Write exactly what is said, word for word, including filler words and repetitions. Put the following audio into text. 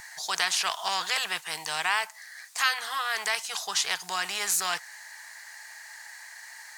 خودش را عاقل بپندارد، تنها اندکی خوش اقبالی ذات